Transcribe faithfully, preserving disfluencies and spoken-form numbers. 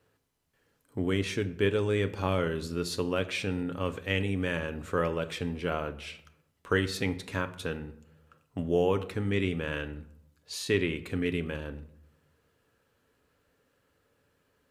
We should bitterly oppose the selection of any man for election judge, precinct captain, ward committee man, city committee man.